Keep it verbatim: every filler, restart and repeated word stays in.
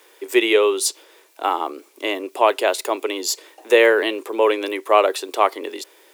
videos um, and podcast companies there and promoting the new products and talking to these